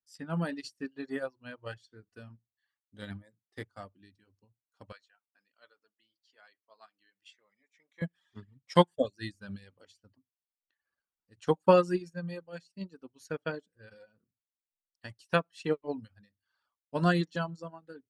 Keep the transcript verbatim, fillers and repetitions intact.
Sinema eleştirileri yazmaya başladığım döneme tekabül ediyor bu kabaca. Hani, arada bir iki ay falan gibi bir şey oynuyor. Çünkü Hı hı. çok fazla izlemeye başladım. E, çok fazla izlemeye başlayınca da bu sefer, eee, ya, kitap şey olmuyor, hani, ona ayıracağım zaman da